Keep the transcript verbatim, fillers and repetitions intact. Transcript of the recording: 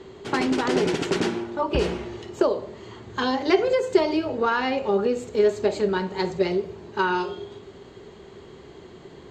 Find balance. Okay, so uh, let me just tell you why August is a special month as well. Uh,